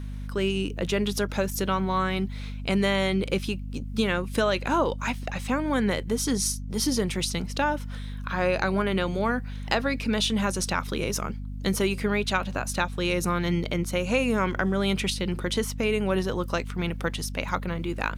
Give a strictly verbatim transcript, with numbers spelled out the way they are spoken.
Agendas are posted online, and then if you you know feel like, oh, I, I found one that this is this is interesting stuff, I, I want to know more, every commission has a staff liaison, and so you can reach out to that staff liaison and, and say, hey, um, I'm really interested in participating. What does it look like for me to participate? How can I do that?